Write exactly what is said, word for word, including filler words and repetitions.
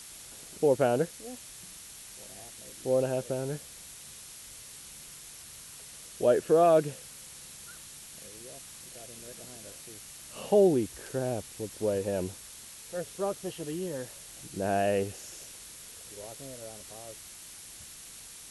Four pounder? Yeah. Four and a half pounder. White frog. There you go. We got him right behind us too. Holy crap, let's weigh him. First frogfish of the year. Nice. You walking it around the pause?